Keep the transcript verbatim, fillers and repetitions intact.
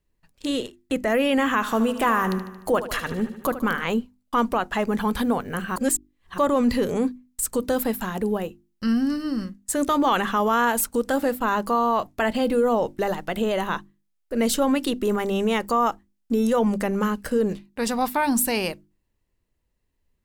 ที่อิตาลีนะคะเขามีการกวดขันกฎหมายความปลอดภัยบนท้องถนนนะคะก็รวมถึงสกูตเตอร์ไฟฟ้าด้วยอืมซึ่งต้องบอกนะคะว่าสกูตเตอร์ไฟฟ้าก็ประเทศยุโรปหลายๆประเทศนะคะในช่วงไม่กี่ปีมานี้เนี่ยก็นิยมกันมากขึ้นโดยเฉพาะฝรั่งเศส